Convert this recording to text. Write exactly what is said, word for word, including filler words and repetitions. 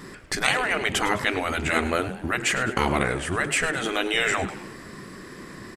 Today we're going to be talking with a gentleman, Richard Alvarez. Richard is an unusual